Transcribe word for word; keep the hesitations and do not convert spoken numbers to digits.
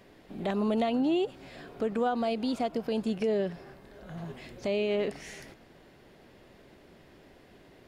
Dah memenangi peluang Mybi satu perpuluhan tiga. Saya